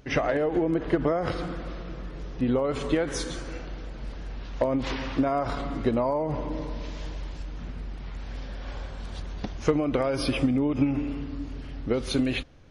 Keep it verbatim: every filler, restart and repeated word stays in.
Eieruhr mitgebracht. Die läuft jetzt und nach genau fünfunddreißig Minuten wird sie mich